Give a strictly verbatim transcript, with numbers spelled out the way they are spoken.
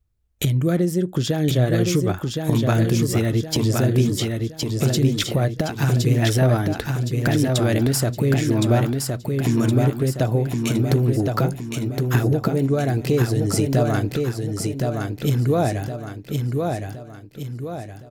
Endwara ezirikujanjara juba omu bantu nizirarekyereza bingi. Eki nikikwata aha mbeera z'abantu kandi nikibaremesa kwejumba omu mirimo erikuretaho entunguuka ahabw'okuba endwara nk'ezo niziita abantu. Endwara endwara endwara